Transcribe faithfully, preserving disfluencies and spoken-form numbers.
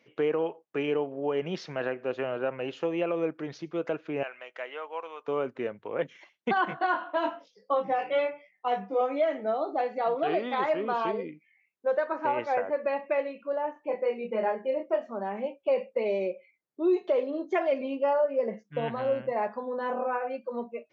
Pero, pero buenísima esa actuación. O sea, me hizo odiar lo del principio hasta el final. Me cayó gordo todo el tiempo, ¿eh? O sea que actuó bien, ¿no? O sea, si a uno sí, le cae sí, mal. Sí. ¿No te ha pasado Exacto. que a veces ves películas que te literal tienes personajes que te, uy, te hinchan el hígado y el estómago uh-huh. y te da como una rabia y como que